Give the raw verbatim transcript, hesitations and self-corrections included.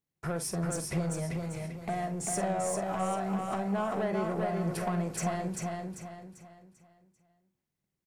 person's opinion. And so um, I'm not ready to win in twenty ten.